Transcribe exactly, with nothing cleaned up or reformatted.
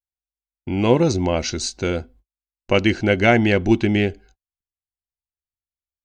но размашисто. Под их ногами, обутыми